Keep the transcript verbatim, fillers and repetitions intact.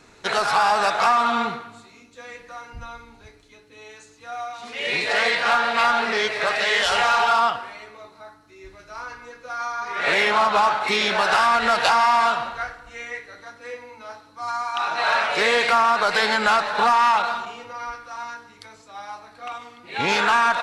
भक्ति बदान्यता केका गतिं नत्वा हीनाता